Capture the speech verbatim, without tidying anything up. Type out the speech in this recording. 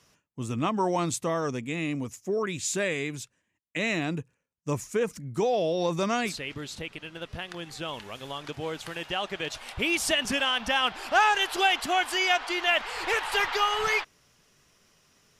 was the number one star of the game with forty saves and the fifth goal of the night. Sabres take it into the Penguin zone. Rung along the boards for Nedeljkovic. He sends it on down, on its way towards the empty net. It's the goalie.